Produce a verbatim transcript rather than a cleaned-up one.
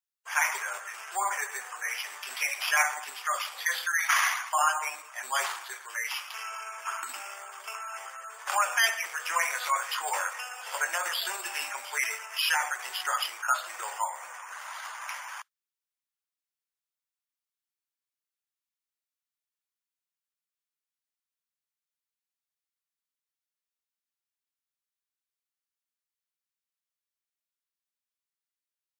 packet of informative information containing Chapman Construction's history, bonding, and license information. I want to thank you for joining us on a tour of another soon-to-be completed Chapman Construction custom-built home.